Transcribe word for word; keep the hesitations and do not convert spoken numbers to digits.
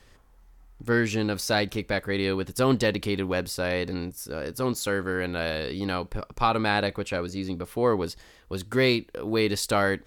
version of Side Kickback Radio with its own dedicated website and its, uh, its own server. And, uh, you know, P- Podomatic, which I was using before, was was great way to start.